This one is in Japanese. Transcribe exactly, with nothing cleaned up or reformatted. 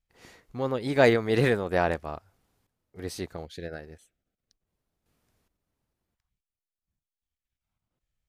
もの以外を見れるのであれば嬉しいかもしれないです。